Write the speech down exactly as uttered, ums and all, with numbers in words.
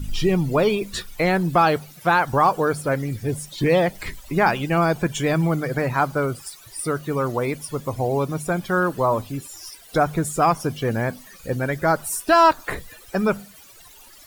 gym weight, and by fat bratwurst, I mean his chick. Yeah, you know, at the gym when they have those circular weights with the hole in the center, well, he stuck his sausage in it, and then it got stuck, and the